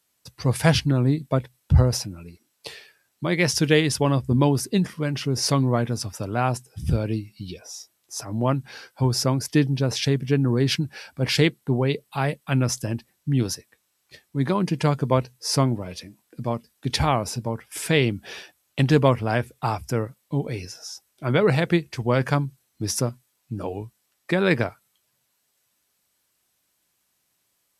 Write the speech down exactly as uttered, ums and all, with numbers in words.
professionally but personally. My guest today is one of the most influential songwriters of the last thirty years. Someone whose songs didn't just shape a generation, but shaped the way I understand music. We're going to talk about songwriting, about guitars, about fame, and about life after Oasis. I'm very happy to welcome Mister Noel Gallagher.